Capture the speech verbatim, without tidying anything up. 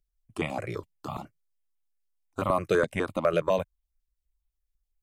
kääriuttaan. Rantoja kiertävälle vale